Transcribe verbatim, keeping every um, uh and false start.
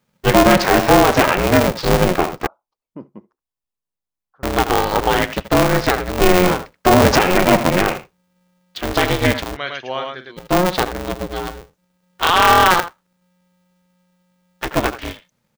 이거를 잘 사용하지 않는 기능인 겁니다. 그런데도 아마 이렇게 떠오르지 않는 게 떠오르지 않는 걸 보면 전자기기를 정말 좋아하는데도 떠오르지 않는 거 보면 아! 알 것 같아.